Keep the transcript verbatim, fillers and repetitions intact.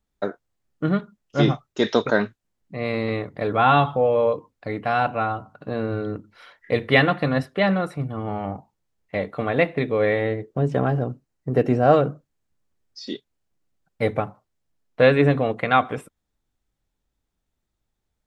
Ujú, ¿Qué, ajá. qué tocan? Eh, el bajo, la guitarra, el, el piano que no es piano, sino eh, como eléctrico, eh, ¿cómo se llama eso? Sintetizador. Sí. Epa. Entonces dicen como que no, pues